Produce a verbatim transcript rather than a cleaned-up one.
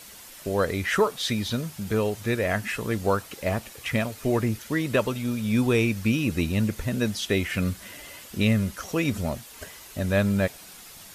For a short season, Bill did actually work at Channel forty-three W U A B, the independent station in Cleveland. And then uh,